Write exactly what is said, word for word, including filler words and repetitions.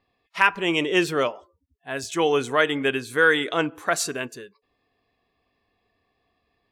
happening in Israel, as Joel is writing, that is very unprecedented.